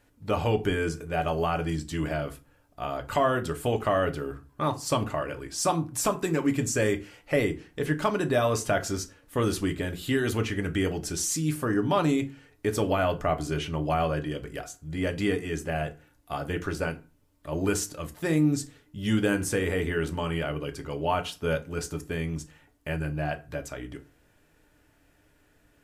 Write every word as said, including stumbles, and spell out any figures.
The hope is that a lot of these do have uh, cards or full cards or, well, some card at least. Some Something that we can say, hey, if you're coming to Dallas, Texas for this weekend, here's what you're going to be able to see for your money. It's a wild proposition, a wild idea. But yes, the idea is that uh, they present a list of things. You then say, hey, here's money. I would like to go watch that list of things. And then that that's how you do it.